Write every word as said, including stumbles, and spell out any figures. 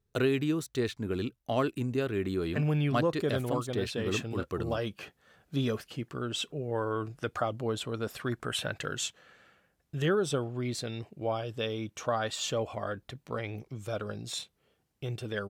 Radio സ്റ്റേഷനുകളിൽ all India റേഡിയോയും മറ്റ് എഫ് എം സ്റ്റേഷനുകളും ഉൾപ്പെടുന്നു. The Oath Keepers or the Proud Boys or the Three Percenters, there is a reason why they try so hard to bring veterans into their